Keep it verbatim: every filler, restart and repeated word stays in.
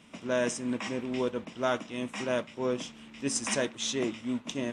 Blast in the middle of the block in Flatbush. This is type of shit you can't